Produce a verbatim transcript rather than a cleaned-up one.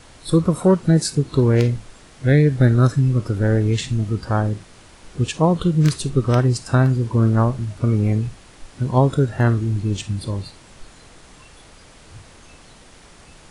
So the fortnight slipped away, varied by nothing but the variation of the tide, which altered Mister Peggotty's times of going out and coming in, and altered Hamley engagements also.